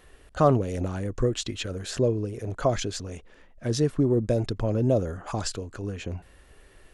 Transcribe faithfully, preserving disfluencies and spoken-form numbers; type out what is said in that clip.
Conway and I approached each other slowly and cautiously, as if we were bent upon another hostile collision.